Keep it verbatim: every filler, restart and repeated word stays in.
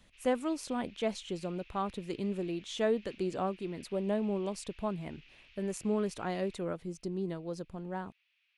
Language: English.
Several slight gestures on the part of the invalid showed that these arguments were no more lost upon him than the smallest iota of his demeanour was upon Ralph.